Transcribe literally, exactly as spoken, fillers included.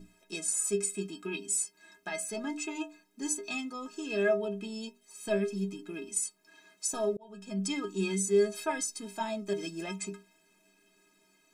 is sixty degrees. By symmetry, this angle here would be thirty degrees. So what we can do is uh, first to find the electric